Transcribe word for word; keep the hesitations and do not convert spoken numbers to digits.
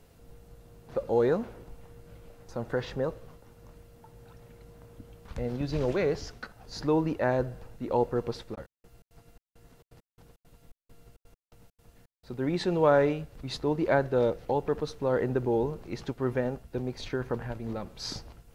the oil, some fresh milk, and using a whisk, slowly add the all-purpose flour. So the reason why we slowly add the all-purpose flour in the bowl is to prevent the mixture from having lumps.